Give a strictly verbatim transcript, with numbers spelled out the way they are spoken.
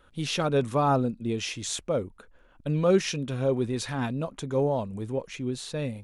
He shuddered violently as she spoke, and motioned to her with his hand not to go on with what she was saying.